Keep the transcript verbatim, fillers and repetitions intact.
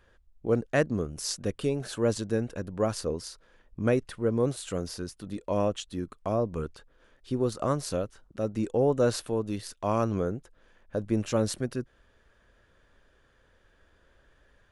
When Edmunds, the king's resident at Brussels, made remonstrances to the Archduke Albert, he was answered that the orders for disarmament had been transmitted